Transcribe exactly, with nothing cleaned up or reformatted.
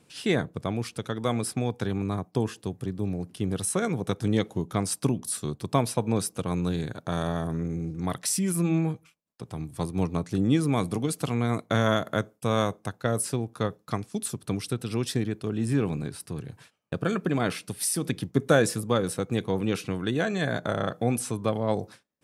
Хе, потому что когда мы смотрим на то, что придумал Ким Ир Сен, вот эту некую конструкцию, то там, с одной стороны, э, марксизм, то там, возможно, от ленинизма, а с другой стороны, э, это такая отсылка к Конфуцию, потому что это же очень ритуализированная история. Я правильно понимаю, что все-таки, пытаясь избавиться от некого внешнего влияния, э, он создавал